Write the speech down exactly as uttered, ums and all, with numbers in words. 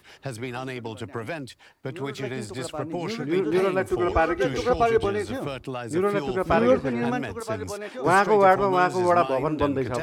has been unable to prevent, but which it is disproportionately painful to shortages of fertilizer, fuel, food, and medicines.